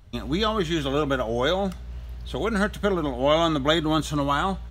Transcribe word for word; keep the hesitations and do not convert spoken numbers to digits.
We always use a little bit of oil, so it wouldn't hurt to put a little oil on the blade once in a while.